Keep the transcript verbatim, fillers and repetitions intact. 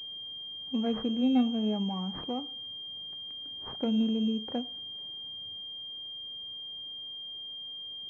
вазелиновое масло сто миллилитров,